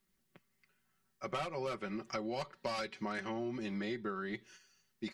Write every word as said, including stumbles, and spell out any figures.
About eleven, I walked by to my home in Maybury because